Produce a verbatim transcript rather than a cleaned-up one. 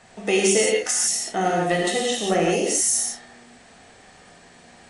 Basics uh, vintage lace.